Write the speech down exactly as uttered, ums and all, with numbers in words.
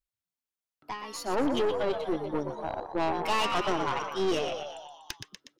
大嫂要去屯門河旺街嗰度買啲嘢